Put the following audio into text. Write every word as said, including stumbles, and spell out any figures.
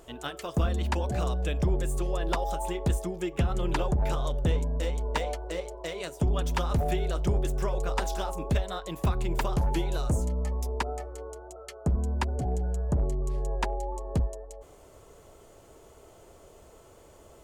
Einfach weil ich Bock hab, denn du bist so ein Lauch, als lebtest du vegan und low carb. Ey, ey, ey, ey, ey, hast du einen Sprachfehler? Du bist Broker als Straßenpenner in fucking Favelas.